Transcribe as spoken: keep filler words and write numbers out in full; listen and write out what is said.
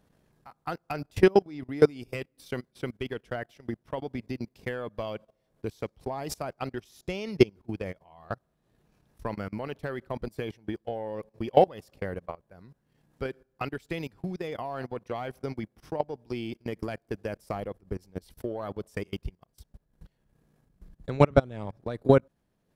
un until we really hit some, some bigger traction, we probably didn't care about the supply side, understanding who they are. From a monetary compensation, we, all, we always cared about them. But understanding who they are and what drives them, we probably neglected that side of the business for, I would say, eighteen months. And what about now? Like, what,